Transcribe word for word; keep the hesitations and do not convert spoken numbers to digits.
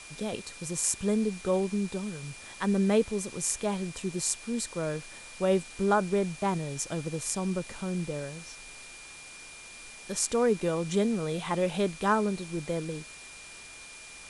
The gate was a splendid golden dome, and the maples that were scattered through the spruce grove waved blood-red banners over the sombre cone-bearers. The Story Girl generally had her head garlanded with their leaf.